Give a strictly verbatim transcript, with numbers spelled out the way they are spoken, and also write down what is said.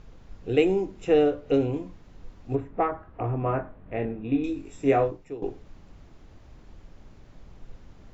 Ling Che-eng, Mushtaq Ahmad, and Lee Xiao Cho.